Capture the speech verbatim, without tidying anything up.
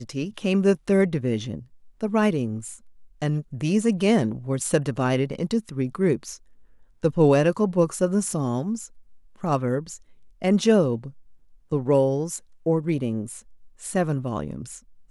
came the third division, the writings, and these again were subdivided into three groups: the poetical books of the Psalms, Proverbs, and Job, the rolls or readings, seven volumes.